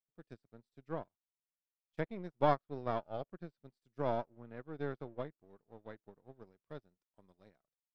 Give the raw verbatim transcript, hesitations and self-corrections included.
participants to draw. Checking this box will allow all participants to draw whenever there is a whiteboard or whiteboard overlay present on the layout.